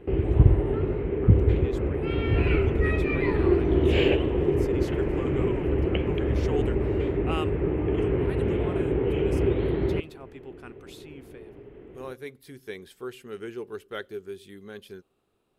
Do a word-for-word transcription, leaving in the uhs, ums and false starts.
City Script logo over your shoulder. Um, why did you want to do this and change how people kind of perceive Fayetteville? Well, I think two things. First, from a visual perspective, as you mentioned,